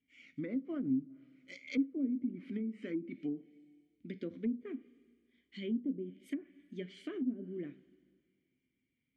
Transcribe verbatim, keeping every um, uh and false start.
מאיפה אני? איפה הייתי לפני שהייתי פה? בתוך ביצה. היית ביצה יפה ועגולה.